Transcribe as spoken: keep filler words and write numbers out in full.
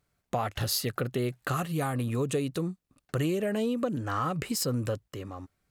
पाठस्य कृते कार्याणि योजयितुं प्रेरणैव नाभिसन्धत्ते मम।